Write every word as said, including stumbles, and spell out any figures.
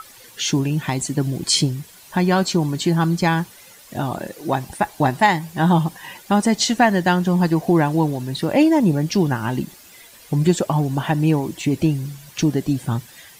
属灵孩子的母亲，她邀请我们去他们家呃晚饭晚饭，然后然后在吃饭的当中，她就忽然问我们说，诶，那你们住哪里？我们就说哦，我们还没有决定住的地方。